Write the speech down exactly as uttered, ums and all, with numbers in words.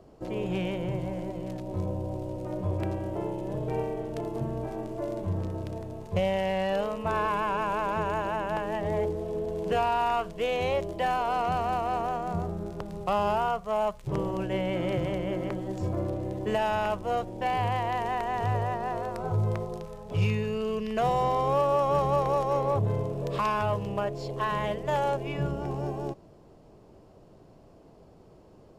Am I the victim of a foolish love affair? You know how much I love you.